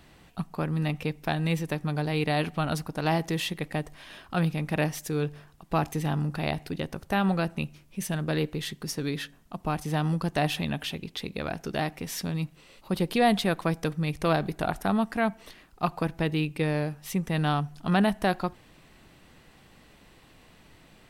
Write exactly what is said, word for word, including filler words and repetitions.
akkor mindenképpen nézzétek meg a leírásban azokat a lehetőségeket, amiken keresztül a Partizán munkáját tudjátok támogatni, hiszen a belépési küszöb is a Partizán munkatársainak segítségével tud elkészülni. Hogyha kíváncsiak vagytok még további tartalmakra, akkor pedig uh, szintén a, a menettel kap